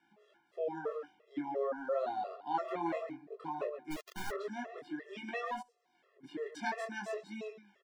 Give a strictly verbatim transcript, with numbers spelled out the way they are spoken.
for your uh, ongoing call it engagement with your emails, with your text messaging,